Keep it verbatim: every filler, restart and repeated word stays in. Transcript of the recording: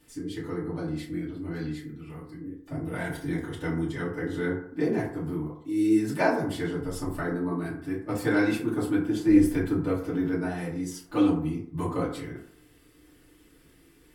z tym się kolegowaliśmy, rozmawialiśmy dużo o tym, tam brałem w tym jakoś tam udział, także wiem jak to było. I zgadzam się, że to są fajne momenty. Otwieraliśmy Kosmetyczny Instytut doktor Irena Ellis w Kolumbii, w Bogocie.